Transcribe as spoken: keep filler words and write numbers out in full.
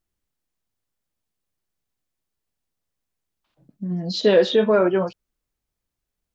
嗯，是是会有这种。